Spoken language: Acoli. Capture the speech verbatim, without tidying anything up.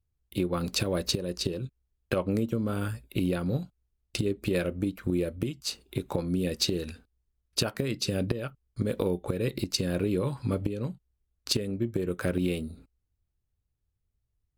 i wang cawa acel acel, dok ng'ico ma i yamo tye pyera abic wi abic i kom mia acel. Cakke i ceng adek me o kwede i ceng aryo mabino, ceng bibedo ka ryeny.